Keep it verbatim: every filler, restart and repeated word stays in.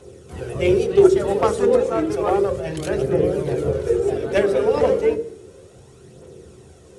They need to share opportunities. It's one of investment. There's a lot of things.